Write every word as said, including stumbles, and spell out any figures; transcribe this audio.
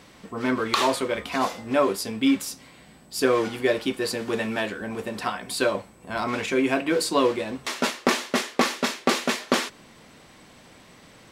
Remember, you've also got to count notes and beats, so you've got to keep this in within measure and within time. So uh, I'm going to show you how to do it slow again.